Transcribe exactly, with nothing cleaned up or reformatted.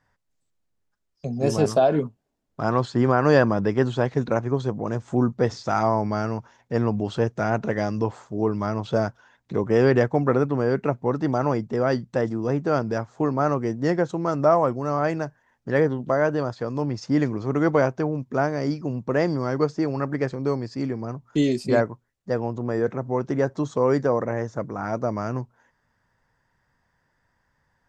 Es Sí, mano. necesario. Mano, sí, mano, y además de que tú sabes que el tráfico se pone full pesado, mano. En los buses están atracando full, mano. O sea, creo que deberías comprarte tu medio de transporte y, mano, ahí te va, te ayudas y te bandeas full, mano. Que tienes que hacer un mandado o alguna vaina. Mira que tú pagas demasiado en domicilio. Incluso creo que pagaste un plan ahí con un premio, algo así, en una aplicación de domicilio, mano. Sí, Ya, sí. co- ya con tu medio de transporte irías tú solo y te ahorras esa plata, mano.